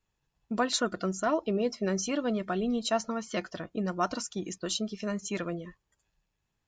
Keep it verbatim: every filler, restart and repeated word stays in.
Большой потенциал имеет финансирование по линии частного сектора и новаторские источники финансирования.